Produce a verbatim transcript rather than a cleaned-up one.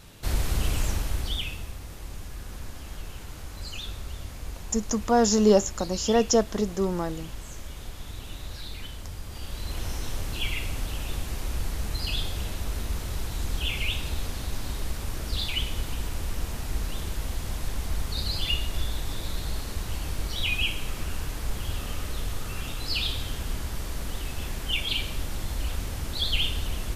Ты тупая железка, нахера тебя придумали?